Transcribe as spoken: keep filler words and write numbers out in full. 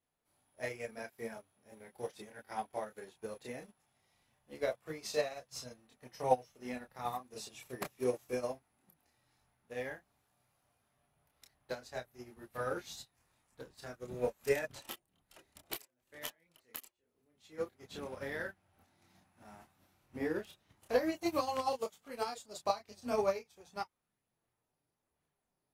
A M, F M, and of course the intercom part of it is built in. You got presets and controls for the intercom. This is for your fuel fill there. Does have the reverse. Does have the little vent in the fairing to get your windshield, to get your little air. Uh, mirrors. But everything all in all looks pretty nice on this bike. It's an oh eight, so it's not